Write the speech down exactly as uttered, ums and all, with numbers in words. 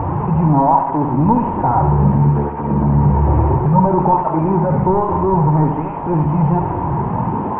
de mortos no estado. Esse número contabiliza todos os registros de